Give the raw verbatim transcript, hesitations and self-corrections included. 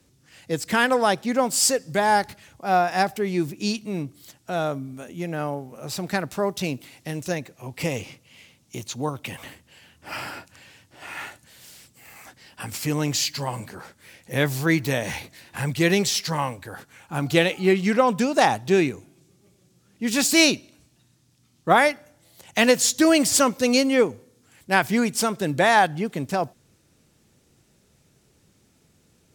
It's kind of like you don't sit back uh, after you've eaten, um, you know, some kind of protein and think, okay, it's working. I'm feeling stronger every day. I'm getting stronger. I'm getting, you, you don't do that, do you? You just eat, right? And it's doing something in you. Now, if you eat something bad, you can tell